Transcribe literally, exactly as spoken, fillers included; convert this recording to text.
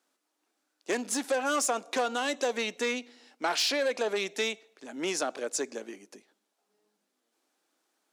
Il y a une différence entre connaître la vérité, marcher avec la vérité, et la mise en pratique de la vérité.